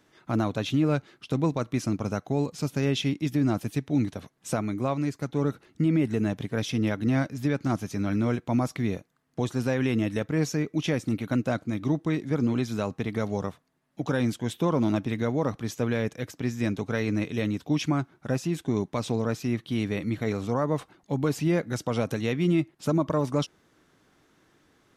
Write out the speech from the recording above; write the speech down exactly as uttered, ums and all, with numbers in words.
Она уточнила, что был подписан протокол, состоящий из двенадцати пунктов, самый главный из которых – немедленное прекращение огня с девятнадцати ноль-ноль по Москве. После заявления для прессы участники контактной группы вернулись в зал переговоров. Украинскую сторону на переговорах представляет экс-президент Украины Леонид Кучма, российскую – посол России в Киеве Михаил Зурабов, ОБСЕ госпожа Тальявини, самопровозглашенная